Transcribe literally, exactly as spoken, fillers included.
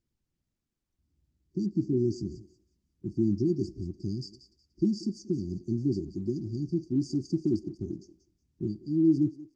Thank you for listening. If you enjoyed this podcast, please subscribe and visit the Get Hockey three sixty Facebook page. We're always looking